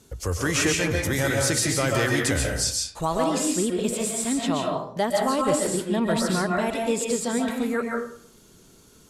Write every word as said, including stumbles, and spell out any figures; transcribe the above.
For free shipping and three hundred sixty-five day returns. Quality sleep is essential. That's why the Sleep Number Smart Bed is designed for your